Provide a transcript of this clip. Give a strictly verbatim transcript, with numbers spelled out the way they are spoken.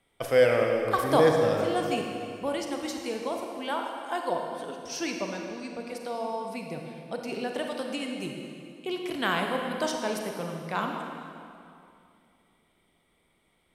Αυτό, δηλαδή, μπορείς να πεις ότι εγώ θα πουλάω, εγώ, σου είπαμε, που είπα και στο βίντεο, ότι λατρεύω το ντι εν ντι. Ειλικρινά, εγώ είμαι τόσο καλή στα οικονομικά μου,